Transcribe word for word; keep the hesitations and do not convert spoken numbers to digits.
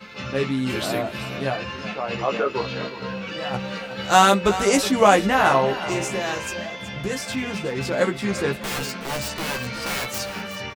maybe. Interesting. Uh, yeah. I'll double check. Yeah. Um, but the issue right now is that this Tuesday, so every Tuesday, of course, our storm sets.